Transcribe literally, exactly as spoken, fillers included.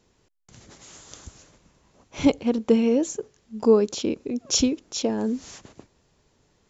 рдс гочи чивчян